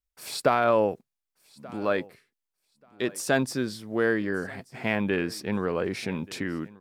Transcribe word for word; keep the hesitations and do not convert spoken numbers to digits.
style, style like style, it senses where your hand is in relation to